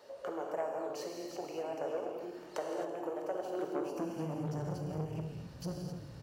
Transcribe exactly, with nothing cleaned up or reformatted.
emetrà el Consell Orientador tenint en compte les propostes realitzades per